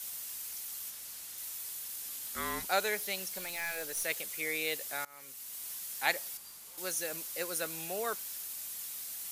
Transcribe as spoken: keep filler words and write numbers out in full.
Um, other things coming out of the second period, um, I it was a it was a more